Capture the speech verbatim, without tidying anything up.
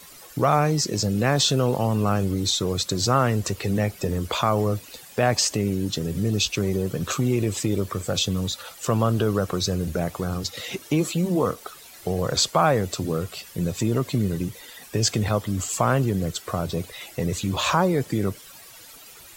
Rise is a national online resource designed to connect and empower backstage and administrative and creative theater professionals from underrepresented backgrounds. If you work or aspire to work in the theater community, this can help you find your next project. And if you hire theater